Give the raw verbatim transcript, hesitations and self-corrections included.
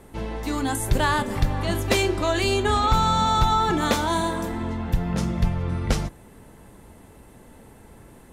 Di una strada che svincoli non ha.